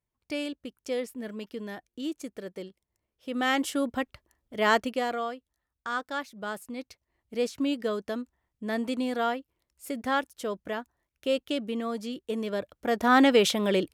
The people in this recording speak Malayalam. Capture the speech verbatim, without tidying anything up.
കോക്ടെയിൽ പിക്ചേഴ്സ് നിർമ്മിക്കുന്ന ഈ ചിത്രത്തിൽ Himanshu Bhat, Radhika Roy, Akash bassinet, Rashmi Gautam, Nandini Rai, Siddharth Chopra, K K Binoji എന്നിവർ പ്രധാന വേഷങ്ങളിൽ